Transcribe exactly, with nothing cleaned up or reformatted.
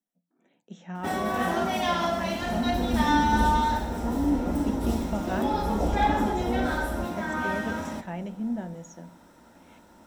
Ich habe gedacht, ich ging voran und es fühlte so, als gäbe es keine Hindernisse.